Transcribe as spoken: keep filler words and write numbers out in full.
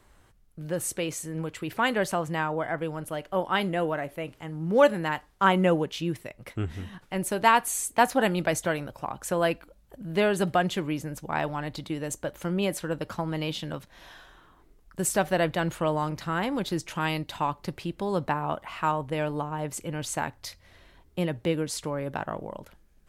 the space in which we find ourselves now, where everyone's like, oh, I know what I think. And more than that, I know what you think. Mm-hmm. And so that's that's what I mean by starting the clock. So like, there's a bunch of reasons why I wanted to do this. But for me, it's sort of the culmination of the stuff that I've done for a long time, which is try and talk to people about how their lives intersect in a bigger story about our world.